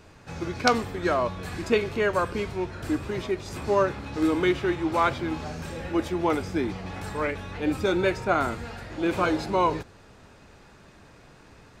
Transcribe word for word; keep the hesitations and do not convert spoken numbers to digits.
So we coming for y'all. We taking care of our people. We appreciate your support, and we're gonna make sure you're watching what you want to see. Right. And until next time, live how you smoke.